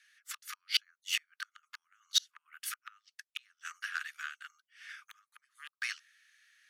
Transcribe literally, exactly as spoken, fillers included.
fått för sig att judarna bar ansvaret för allt elände här i världen. Och han kom ihåg bilden